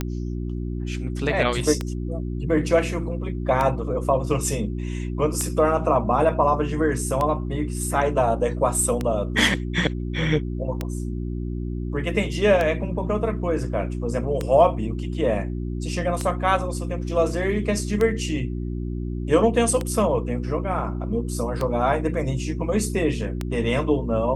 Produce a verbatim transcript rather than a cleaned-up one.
Acho muito legal é, isso. Divertir eu acho complicado. Eu falo assim, quando se torna trabalho, a palavra diversão, ela meio que sai da, da equação da... Porque tem dia, é como qualquer outra coisa, cara. Tipo, por exemplo, um hobby, o que que é? Você chega na sua casa, no seu tempo de lazer e quer se divertir. Eu não tenho essa opção, eu tenho que jogar. A minha opção é jogar independente de como eu esteja, querendo ou não.